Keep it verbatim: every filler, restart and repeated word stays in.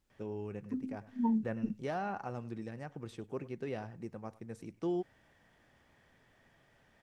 tuh. Dan ketika dan ya alhamdulillahnya aku bersyukur gitu ya di tempat fitness itu